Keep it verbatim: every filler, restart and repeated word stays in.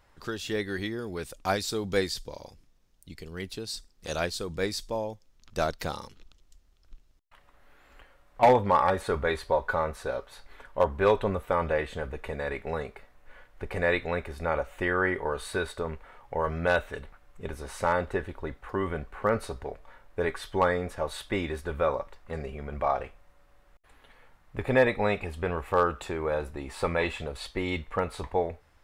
Chris Yeager here with I S O Baseball. You can reach us at I S O baseball dot com. All of my I S O Baseball concepts are built on the foundation of the kinetic link. The kinetic link is not a theory or a system or a method. It is a scientifically proven principle that explains how speed is developed in the human body. The kinetic link has been referred to as the summation of speed principle,